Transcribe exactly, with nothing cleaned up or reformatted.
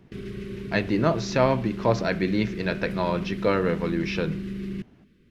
I did not sell because I believed in a technological revolution.